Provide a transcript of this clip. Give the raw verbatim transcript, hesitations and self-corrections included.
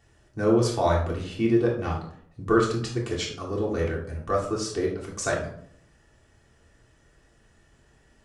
Noah was falling, but he heeded it not, and burst into the kitchen a little later in a breathless state of excitement.